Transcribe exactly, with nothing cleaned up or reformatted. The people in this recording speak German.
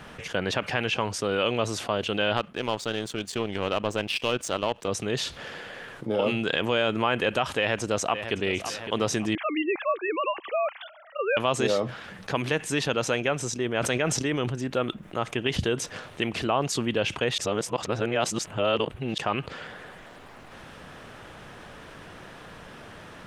wegrennen. Ich habe keine Chance. Irgendwas ist falsch. Und er hat immer auf seine Intuition gehört, aber sein Stolz erlaubt das nicht. Ja. Und wo er meint, er dachte, er hätte das abgelegt. Das abgelegt. Und das in die Er war sich ja. komplett sicher, dass sein ganzes Leben, er hat sein ganzes Leben im Prinzip danach gerichtet, dem Clan zu widersprechen, aber es noch, dass er ein erstes unten kann.